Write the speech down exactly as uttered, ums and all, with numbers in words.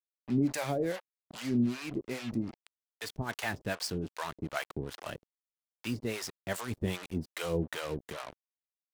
Need to hire? You need Indeed. This podcast episode is brought to you by Coors Light. These days, everything is go, go, go.